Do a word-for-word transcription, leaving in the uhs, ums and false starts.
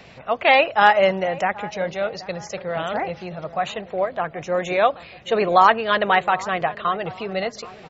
Okay, uh, and uh, Doctor Giorgio is going to stick around right. if you have a question for Doctor Giorgio. She'll be logging on to my fox nine dot com in a few minutes.